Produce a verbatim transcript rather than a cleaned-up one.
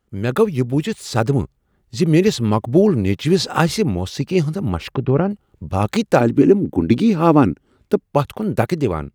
مےٚ گوٚو یہ بوٗزتھ صدمہ ز میٛٲنس مقبول نیٚچوس آسہ موسیقی ہنٛز مشق دوران باقٕے طٲلب علم غنڈگی ہاوان تہٕ پتھ کُن دکہٕ دِوان۔